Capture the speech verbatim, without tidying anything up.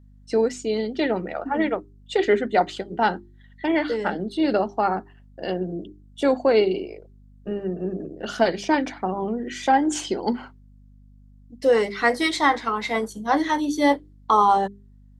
揪心，这种没有，它这种确实是比较平淡。但是韩剧的话，嗯，就会嗯很擅长煽情。对，韩剧擅长煽情，而且它那些呃